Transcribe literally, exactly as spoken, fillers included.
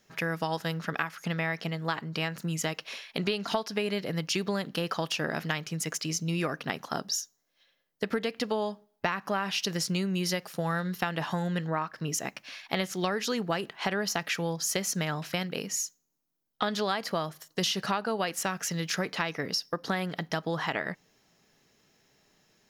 After evolving from African American and Latin dance music and being cultivated in the jubilant gay culture of nineteen sixties New York nightclubs. The predictable backlash to this new music form found a home in rock music and its largely white, heterosexual, cis male fan base. On July twelfth, the Chicago White Sox and Detroit Tigers were playing a doubleheader.